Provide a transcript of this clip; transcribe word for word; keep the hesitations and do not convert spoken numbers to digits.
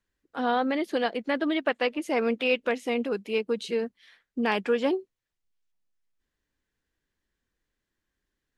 हाँ, मैंने सुना, इतना तो मुझे पता है कि सेवेंटी एट परसेंट होती है कुछ नाइट्रोजन।